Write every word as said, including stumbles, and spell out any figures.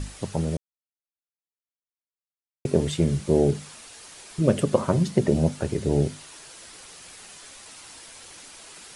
だからね、見てほしいのと、今ちょっと話してて思ったけど、